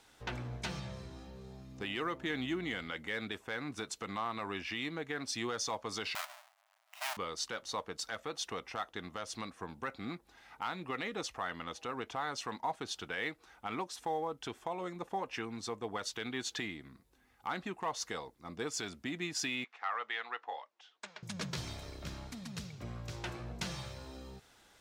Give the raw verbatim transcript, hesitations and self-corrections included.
The European Union again defends its banana regime against U S opposition. Cuba steps up its efforts to attract investment from Britain, and Grenada's Prime Minister retires from office today and looks forward to following the fortunes of the West Indies team. I'm Hugh Crosskill, and this is B B C Caribbean Report.